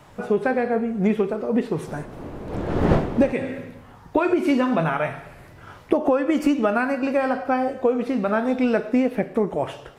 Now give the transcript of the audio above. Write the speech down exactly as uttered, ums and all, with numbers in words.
सोचा क्या कभी? नहीं सोचा तो अभी सोचता है। देखिए, कोई भी चीज हम बना रहे हैं तो कोई भी चीज बनाने के लिए क्या लगता है? कोई भी चीज बनाने के लिए लगती है फैक्टर कॉस्ट।